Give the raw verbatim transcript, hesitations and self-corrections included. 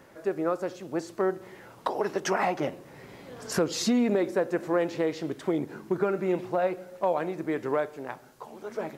You know, so she whispered, go to the dragon. So she makes that differentiation between, we're going to be in play, oh, I need to be a director now. Go to the dragon.